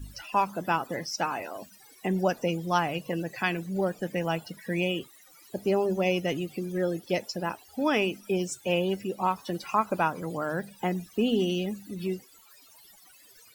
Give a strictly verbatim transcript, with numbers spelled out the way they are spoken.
talk about their style and what they like and the kind of work that they like to create. But the only way that you can really get to that point is A, if you often talk about your work, and B, you